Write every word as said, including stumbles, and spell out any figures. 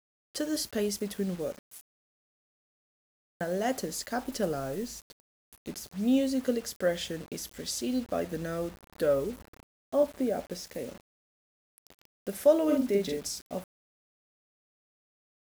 to the space between words. A letter is capitalized, its musical expression is preceded by the note Do of the upper scale. The following digits of